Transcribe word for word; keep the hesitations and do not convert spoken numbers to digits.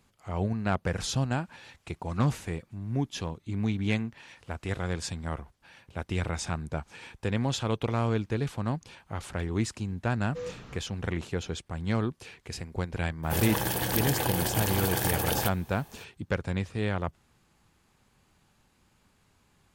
a una persona que conoce mucho y muy bien la tierra del Señor, la Tierra Santa. Tenemos al otro lado del teléfono a Fray Luis Quintana, que es un religioso español que se encuentra en Madrid, y él es comisario de Tierra Santa y pertenece a la